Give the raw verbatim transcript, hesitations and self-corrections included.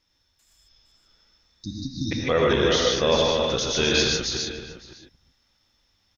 The barriers of the station.